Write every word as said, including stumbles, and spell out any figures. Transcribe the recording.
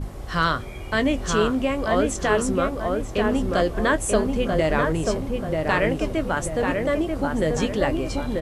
હા, અને chain gang all સ્ટાર્સમાં એમની કલ્પના સૌથી ડરાવણી છે, કારણ કે તે વાસ્તવિકતાની ખૂબ નજીક લાગે છે.